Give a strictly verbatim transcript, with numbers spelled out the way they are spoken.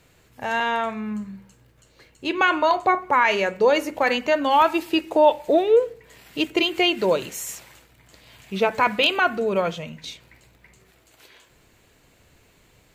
Um, e mamão papaya, dois e quarenta e nove, ficou um e trinta e dois. E já tá bem maduro, ó, gente.